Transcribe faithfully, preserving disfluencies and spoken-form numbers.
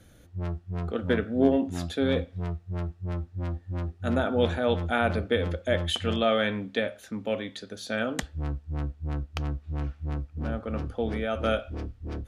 got a bit of warmth to it, and that will help add a bit of extra low end depth and body to the sound. Now I'm going to pull the other